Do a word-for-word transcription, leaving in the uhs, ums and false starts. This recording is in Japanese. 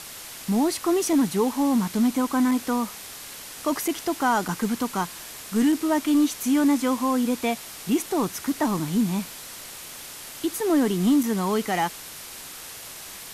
申込者の情報をまとめておかないと、国籍とか学部とかグループ分けに必要な情報を入れてリストを作った方がいいね。いつもより人数が多いから